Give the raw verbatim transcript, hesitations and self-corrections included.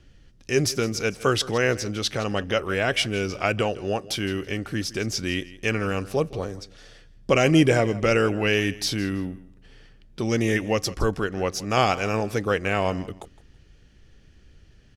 instance at first glance and just kind of my gut reaction is I don't want to increase density in and around floodplains, but I need to have a better way to delineate what's appropriate and what's not. And I don't think right now I'm